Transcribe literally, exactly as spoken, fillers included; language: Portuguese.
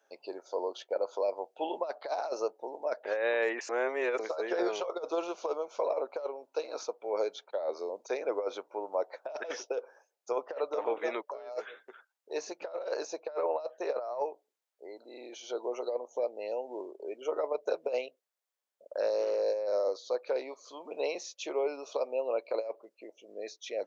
em que ele falou que os caras falavam, pula uma casa, pula uma casa. É, isso é mesmo. Só que aí os jogadores do Flamengo falaram, cara, não tem essa porra de casa, não tem negócio de pula uma casa. Então o cara deu uma ouvindo coisa. Esse cara, esse cara é um lateral, ele chegou a jogar no Flamengo, ele jogava até bem. É, só que aí o Fluminense tirou ele do Flamengo naquela época que o Fluminense tinha